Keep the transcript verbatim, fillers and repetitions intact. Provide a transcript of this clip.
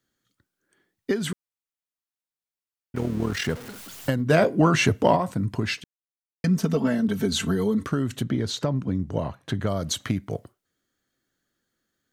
Israel worship, and that worship often pushed into the land of Israel and proved to be a stumbling block to God's people.